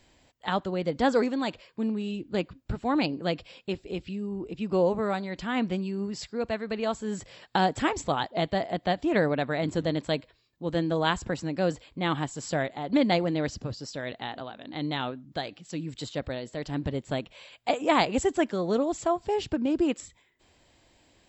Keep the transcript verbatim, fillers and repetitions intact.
out the way that it does, or even like when we like performing, like if if you if you go over on your time, then you screw up everybody else's uh time slot at the at that theater or whatever, and so then it's like, well, then the last person that goes now has to start at midnight when they were supposed to start at eleven, and now like so you've just jeopardized their time. But it's like, yeah, I guess it's like a little selfish, but maybe it's